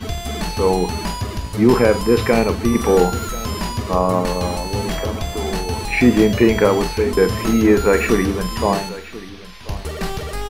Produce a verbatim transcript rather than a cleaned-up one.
So you have this kind of people. Uh, when it comes to Xi Jinping, I would say that he is actually even trying